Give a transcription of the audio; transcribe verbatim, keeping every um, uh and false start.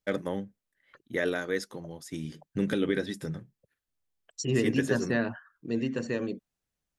¿no? Y a la vez como si nunca lo hubieras visto, ¿no? Sí, Sientes bendita eso, ¿no? sea, bendita sea mi